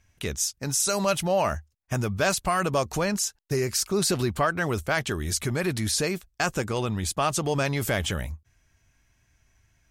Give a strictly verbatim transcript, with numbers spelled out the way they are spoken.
and so much more. And the best part about Quince, they exclusively partner with factories committed to safe, ethical, and responsible manufacturing.